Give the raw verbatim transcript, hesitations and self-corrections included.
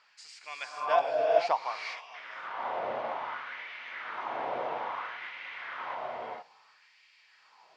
İstiqamətində iş aparır.